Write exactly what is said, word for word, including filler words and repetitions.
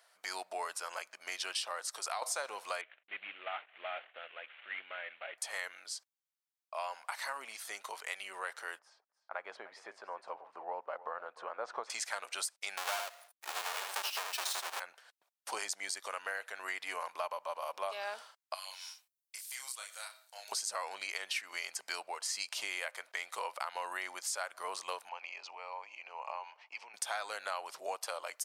billboards and like the major charts, because outside of like maybe Last Last and like Free Mind by Thames, um, I can't really think of any records. And I guess maybe Sitting on Top of the World by Burna too, and that's because he's kind of just in that infrastructure so he can put his music on American radio and blah blah blah blah blah. Yeah. Um, it feels like that almost is our only entryway into Billboard. C K, I can think of Amore with Sad Girls Love Money as well. You know, um, even Tyler now with Water, like